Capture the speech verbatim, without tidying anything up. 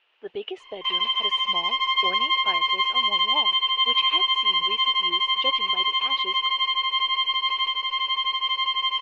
The biggest bedroom had a small, ornate fireplace on one wall, which had seen recent use judging by the ashes